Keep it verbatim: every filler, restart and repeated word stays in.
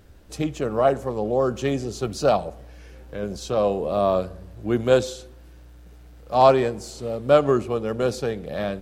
teaching right from the Lord Jesus himself. And so uh, we miss audience uh, members when they're missing, and